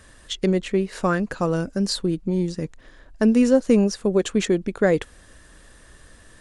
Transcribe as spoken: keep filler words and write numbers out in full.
imagery, fine color, and sweet music, and these are things for which we should be grateful.